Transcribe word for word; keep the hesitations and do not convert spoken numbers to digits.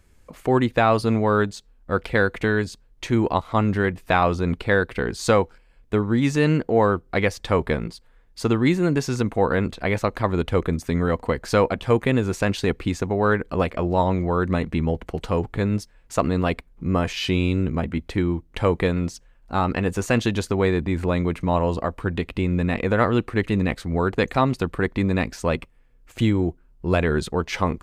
forty thousand words or characters to one hundred thousand characters. So the reason, or I guess tokens. So the reason that this is important, I guess I'll cover the tokens thing real quick. So a token is essentially a piece of a word, like a long word might be multiple tokens. Something like machine might be two tokens. Um, and it's essentially just the way that these language models are predicting the next, they're not really predicting the next word that comes, they're predicting the next like few letters or chunks